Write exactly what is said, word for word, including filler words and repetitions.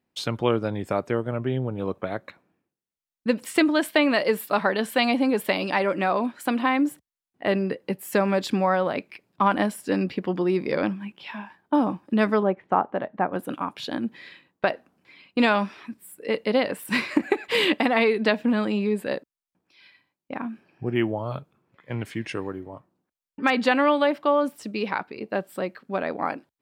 simpler than you thought they were going to be when you look back? The simplest thing that is the hardest thing, I think, is saying, I don't know sometimes. And it's so much more like honest and people believe you. And I'm like, yeah, oh, never like thought that that was an option. But, you know, it's, it, it is. And I definitely use it. Yeah. What do you want in the future? What do you want? My general life goal is to be happy. That's like what I want.